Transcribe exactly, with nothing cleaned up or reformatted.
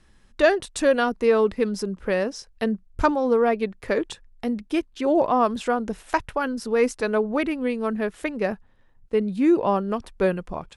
Don't turn out the old hymns and prayers, and pummel the ragged coat, and get your arms round the fat one's waist and a wedding ring on her finger, then you are not Bonaparte.